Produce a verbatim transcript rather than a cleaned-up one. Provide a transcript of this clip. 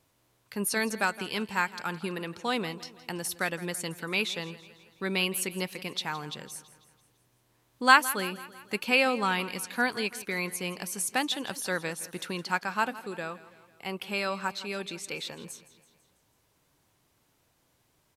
Concerns about the impact on human employment and the spread of misinformation remain significant challenges. Lastly, the Keio line is currently experiencing a suspension of service between Takahata Fudo and Keio Hachioji stations.